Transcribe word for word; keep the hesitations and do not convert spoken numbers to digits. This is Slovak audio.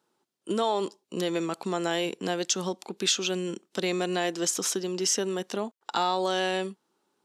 No, neviem, ako má naj, najväčšiu hĺbku, píšu, že priemerná je dvestosedemdesiat metrov, ale